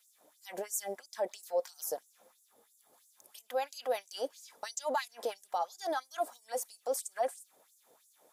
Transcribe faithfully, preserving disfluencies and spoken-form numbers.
had risen to thirty-four thousand. In twenty twenty, when Joe Biden came to power, the number of homeless people stood at